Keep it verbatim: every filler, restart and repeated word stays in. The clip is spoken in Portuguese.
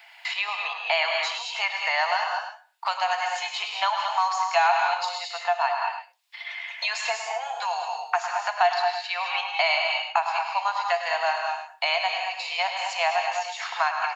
Filme é o dia inteiro dela quando ela decide não fumar um cigarro antes de ir para o trabalho. E o segundo, a segunda parte do filme é a, como a vida dela é naquele dia se ela decide fumar.